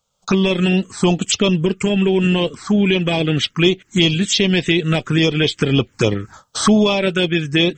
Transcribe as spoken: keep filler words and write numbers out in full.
Kıllarının soňky çykan bir tomlugyny suw bilen baglanışykly elli şemesi nakly yerleşdirilipdir. Suw arada bizde